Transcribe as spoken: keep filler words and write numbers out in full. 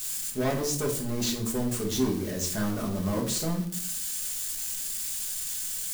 What is the Phoenician form for G as found on the lodestone?